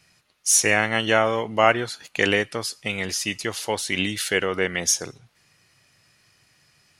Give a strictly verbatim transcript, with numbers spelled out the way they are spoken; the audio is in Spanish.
Se han hallado varios esqueletos en el sitio fosilífero de Messel.